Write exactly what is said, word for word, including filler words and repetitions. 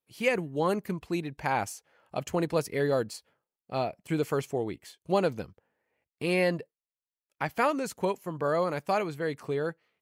He had one completed pass of twenty plus air yards uh, through the first four weeks. One of them. And I found this quote from Burrow, and I thought it was very clear.